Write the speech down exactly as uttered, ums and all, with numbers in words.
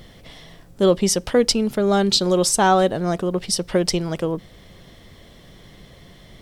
little piece of protein for lunch and a little salad, and like a little piece of protein and like a little